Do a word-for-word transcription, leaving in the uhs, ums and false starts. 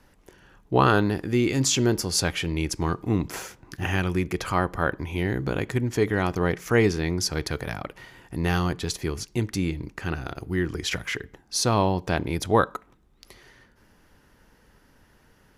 One, the instrumental section needs more oomph. I had a lead guitar part in here, but I couldn't figure out the right phrasing, so I took it out. And now it just feels empty and kind of weirdly structured. So that needs work.